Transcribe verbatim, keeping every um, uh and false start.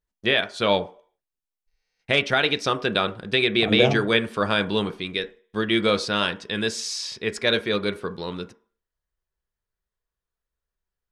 Yeah, so, hey, try to get something done. I think it'd be a I'm major down. win for Chaim Bloom if he can get Verdugo signed. And this, it's got to feel good for Bloom that